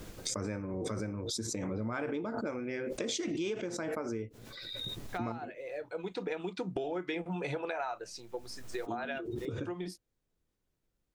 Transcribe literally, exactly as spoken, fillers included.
fazendo, fazendo sistemas. É uma área bem bacana, né? Eu até cheguei a pensar em fazer. Cara, uma... é, é, muito, é muito boa e bem remunerada, assim, vamos dizer. É uma área bem promissora.